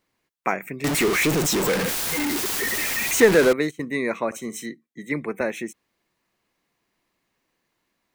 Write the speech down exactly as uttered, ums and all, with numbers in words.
百分之九十的机会。现在的微信订阅号信息已经不再是